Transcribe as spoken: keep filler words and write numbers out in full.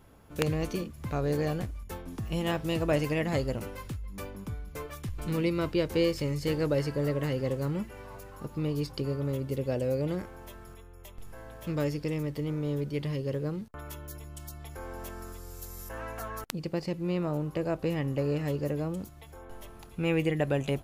පේනවා ඇති පව එක යන. එහෙනම් අපි මේක බයිසිකලයට හයි කරමු. මුලින්ම අපි අපේ සෙන්සර් එක බයිසිකල් එකට හයි කරගමු. අපි මේ ස්ටික් එක මේ විදිහට ගලවගෙන බයිසිකලේ මෙතනින් මේ විදිහට හයි කරගමු. ඊට පස්සේ අපි මේ මවුන්ට් එක අපේ හැන්ඩ් එකේ හයි කරගමු. මේ විදිහට ඩබල් ටේප්